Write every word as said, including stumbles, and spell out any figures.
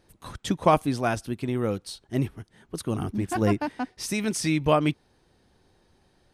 two coffees last week, and he wrote, and he, what's going on with me? It's late. Stephen C. bought me